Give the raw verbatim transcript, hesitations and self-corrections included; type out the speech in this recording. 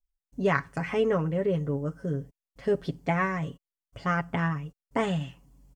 อยากจะให้น้องได้เรียนรู้ก็คือเธอผิดได้พลาดได้แต่